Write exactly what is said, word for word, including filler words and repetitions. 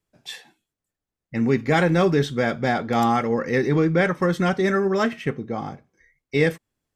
And we've got to know this about, about God, or it, it would be better for us not to enter a relationship with God. If